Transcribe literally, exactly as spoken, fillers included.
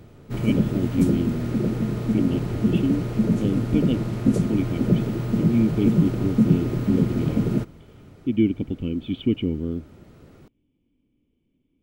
twenty-four viewing in that position, um, but like twenty-five percent. And you basically pull the loading it out. You do it a couple times, you switch over.